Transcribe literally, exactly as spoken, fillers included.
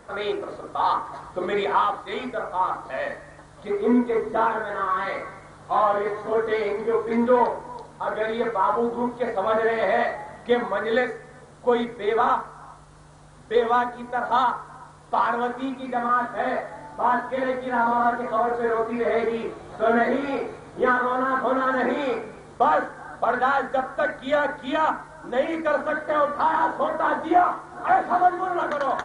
अमीन रसूलुल्लाह। तो मेरी आपसे यही दरख्वास्त है कि इनके जाल में ना आए, और ये छोटे इंजो पिंजो अगर ये बाबू ग्रुप के समझ रहे हैं कि मजलिस कोई बेवा बेवा की तरह पार्वती की जमात है, बात केले की रामावा के खबर पे रोती रहेगी, तो नहीं, यहाँ रोना धोना नहीं, बस बर्दाश्त जब तक किया किया, नहीं कर सकते उठाया छोटा दिया, ऐसा मजबूर न करो।